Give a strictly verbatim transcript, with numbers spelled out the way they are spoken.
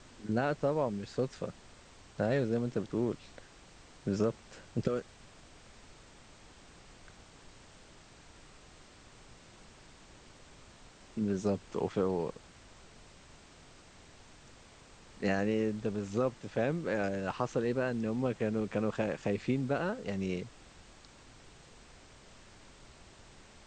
لا طبعا مش صدفة. ايوه زي ما انت بتقول. بالظبط انت. بالظبط وفي يعني انت بالظبط فاهم يعني حصل ايه بقى ان هم كانوا كانوا خا- خايفين بقى يعني.